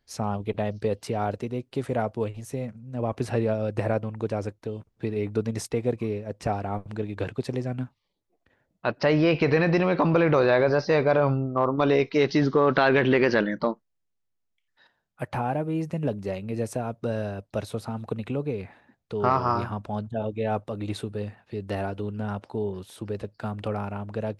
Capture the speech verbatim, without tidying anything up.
शाम के टाइम पे अच्छी आरती देख के फिर आप वहीं से वापस हरि- देहरादून को जा सकते हो, फिर एक दो दिन स्टे करके अच्छा आराम करके घर को चले जाना। अच्छा, ये कितने दिन में कंप्लीट हो जाएगा, जैसे अगर हम नॉर्मल एक ही चीज को टारगेट लेके चलें तो? अठारह बीस दिन लग जाएंगे, जैसे आप अ, परसों शाम को निकलोगे हाँ तो हाँ। यहाँ पहुँच जाओगे आप अगली सुबह, फिर देहरादून में आपको सुबह तक का हम थोड़ा आराम करा